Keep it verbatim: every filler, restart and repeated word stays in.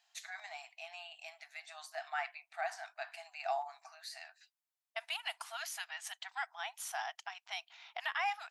discriminate any individuals that might be present, but can be all inclusive. And being inclusive is a different mindset, I think. And I have